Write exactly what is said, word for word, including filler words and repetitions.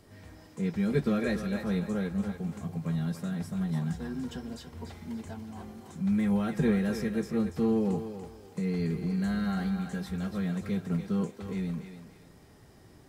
Eh, primero que todo agradecerle a Fabián por habernos acompañado esta, esta mañana. Muchas gracias por invitarme. Me voy a atrever a hacer de pronto eh, una invitación a Fabián de que de pronto eh,